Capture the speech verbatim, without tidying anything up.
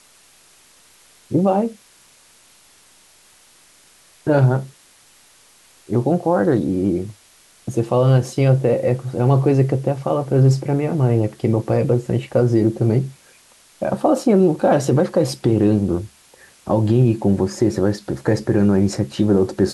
E vai. Aham. Eu concordo. E você falando assim, eu até, é, é uma coisa que eu até falo às vezes pra minha mãe, né? Porque meu pai é bastante caseiro também. Ela fala assim, cara, você vai ficar esperando alguém ir com você? Você vai esp- ficar esperando a iniciativa da outra pessoa?